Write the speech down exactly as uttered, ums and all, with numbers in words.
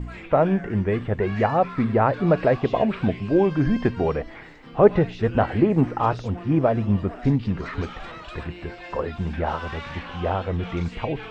stand, in welcher der Jahr für Jahr immer gleiche Baumschmuck wohl gehütet wurde. Heute wird nach Lebensart und jeweiligem Befinden geschmückt. Da gibt es goldene Jahre, da gibt es Jahre mit den tausend